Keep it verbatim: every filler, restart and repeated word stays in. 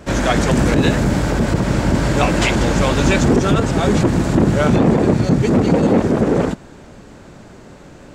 Dus kijk zo meteen, hè. Ja, dat is echt wel zo, dat is echt zo aan het huis. Ja.